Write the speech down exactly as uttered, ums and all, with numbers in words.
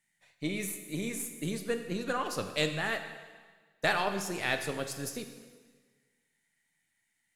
He's he's he's been he's been awesome, and that that obviously adds so much to this team.